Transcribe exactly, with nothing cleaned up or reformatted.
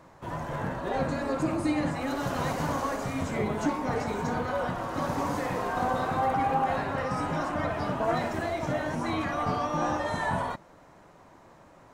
嚟到最後衝線嘅時刻啦，大家都開始全速嘅前進啦。當中説到啦，我哋叫嘅我哋 Seekers Red Congratulations Seekers！